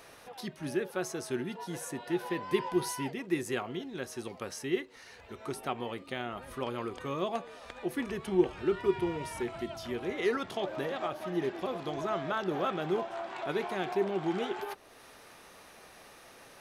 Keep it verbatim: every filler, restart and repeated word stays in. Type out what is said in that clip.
Qui plus est, face à celui qui s'était fait déposséder des Hermines la saison passée, le costarmoricain Florian Lecor. Au fil des tours, le peloton s'est étiré et le trentenaire a fini l'épreuve dans un mano à mano avec un Clément Beaumé